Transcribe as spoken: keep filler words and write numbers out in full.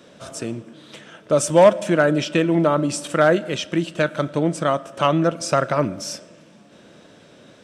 achtzehn. Das Wort für eine Stellungnahme ist frei. Es spricht Herr Kantonsrat Tanner Sargans.